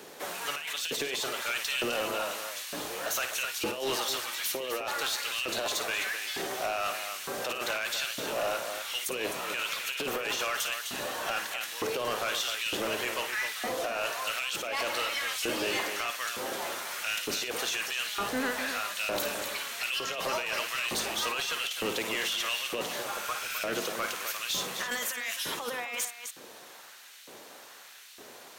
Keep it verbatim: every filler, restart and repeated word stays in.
the medical situation in the county, and, and uh, I think that the bills of something before the rafters, it has to be um, put into action. Uh, hopefully, get it completed very shortly, and get work done on houses, get as many people uh, their house back into the, the proper uh, shape they should be in. And uh, I know it's not going to be an overnight solution, it's going to take years to solve it, but I doubt the point of the finish. And is there other areas?